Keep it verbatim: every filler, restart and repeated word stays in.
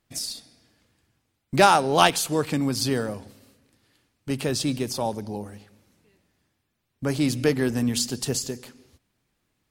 God likes working with zero because He gets all the glory. But He's bigger than your statistic.